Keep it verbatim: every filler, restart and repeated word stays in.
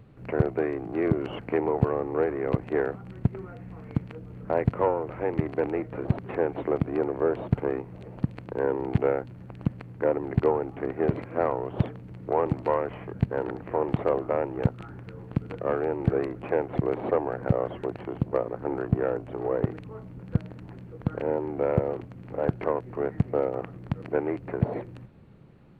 The news came over on radio here. I called Jaime Benitez, chancellor of the university, and uh, got him to go into his house. Juan Bosch and Fon Saldana are in the chancellor's summer house, which is about a hundred yards away. And uh, I talked with uh, Benitez.